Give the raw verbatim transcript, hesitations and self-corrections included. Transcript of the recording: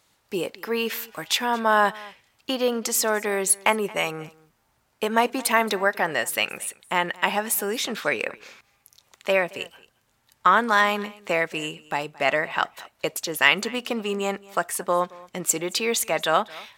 be it grief or trauma, eating disorders, anything, it might be time to work on those things, and I have a solution for you. Therapy. Online therapy by BetterHelp. It's designed to be convenient, flexible, and suited to your schedule.